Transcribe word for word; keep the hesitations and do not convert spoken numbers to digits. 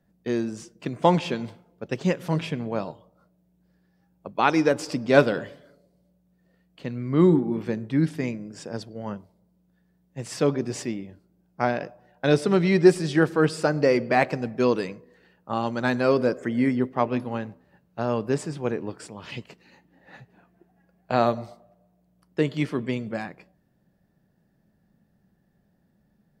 is can function, but they can't function well. A body that's together can move and do things as one. It's so good to see you. I, I know some of you, this is your first Sunday back in the building. Um, and I know that for you, you're probably going, oh, this is what it looks like. um, thank you for being back.